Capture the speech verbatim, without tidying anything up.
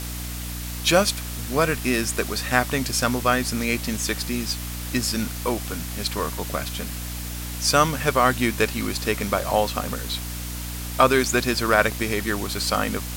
Just what it is that was happening to Semmelweis in the eighteen sixties is an open historical question. Some have argued that he was taken by Alzheimer's, others that his erratic behavior was a sign of